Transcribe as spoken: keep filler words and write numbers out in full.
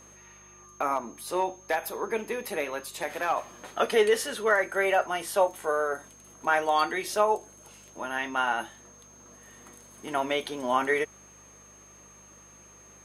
Um, so that's what we're going to do today. Let's check it out. Okay, this is where I grate up my soap for my laundry soap when I'm, uh, you know, making laundry.